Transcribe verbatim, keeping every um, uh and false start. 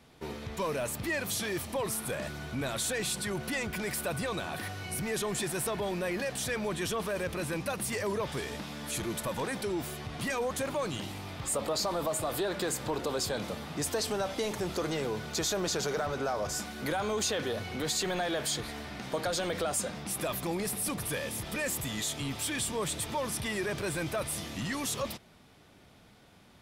Po raz pierwszy w Polsce na sześciu pięknych stadionach zmierzą się ze sobą najlepsze młodzieżowe reprezentacje Europy. Wśród faworytów biało-czerwoni. Zapraszamy Was na wielkie sportowe święto. Jesteśmy na pięknym turnieju. Cieszymy się, że gramy dla Was. Gramy u siebie, gościmy najlepszych. Pokażemy klasę. Stawką jest sukces, prestiż i przyszłość polskiej reprezentacji. Już od